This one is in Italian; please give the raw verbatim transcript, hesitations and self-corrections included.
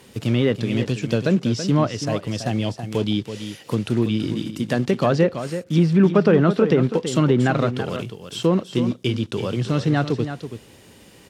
che mi hai detto che mi è piaciuto tantissimo, e sai come sai mi occupo di contenuti di, di tante cose. Gli sviluppatori del nostro tempo sono dei narratori, sono degli editori. Mi sono segnato